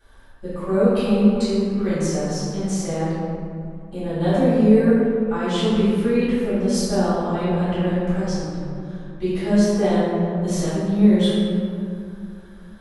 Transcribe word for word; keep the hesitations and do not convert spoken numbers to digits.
The Crow came to the Princess and said, "In another year I shall be freed from the spell I am under at present, because then the seven years